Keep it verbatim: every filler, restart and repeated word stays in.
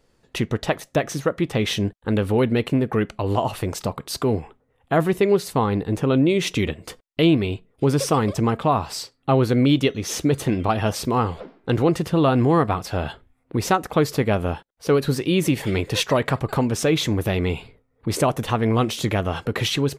to protect Dex's reputation and avoid making the group a laughingstock at school. Everything was fine until a new student, Amy, was assigned to my class. I was immediately smitten by her smile and wanted to learn more about her. We sat close together, so it was easy for me to strike up a conversation with Amy. We started having lunch together because she was